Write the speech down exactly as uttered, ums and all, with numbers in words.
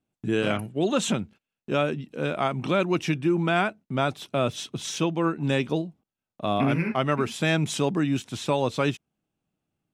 Yeah. Well, listen, uh, uh, I'm glad what you do, Matt. Matt's uh, Silbernagel. Uh, mm-hmm. I, I remember Sam Silber used to sell us ice